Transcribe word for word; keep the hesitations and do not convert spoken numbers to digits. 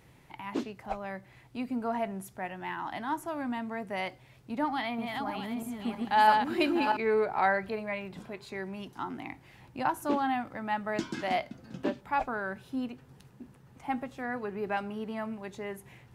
ashy color, you can go ahead and spread them out. And also remember that you don't want any flames uh, when you are getting ready to put your meat on there. You also want to remember that the proper heat temperature would be about medium, which is